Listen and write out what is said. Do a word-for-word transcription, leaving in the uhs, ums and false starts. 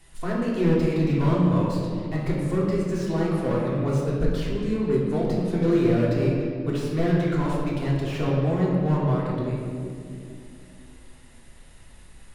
finally irritated Ivan most, and confirmed his dislike for him, was the peculiar, revolting familiarity which Smerdyakoff began to show more and more markedly.